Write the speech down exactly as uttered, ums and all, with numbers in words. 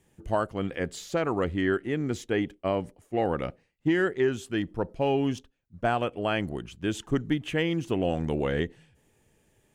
Parkland, et cetera here in the state of Florida. Here is the proposed ballot language. This could be changed along the way.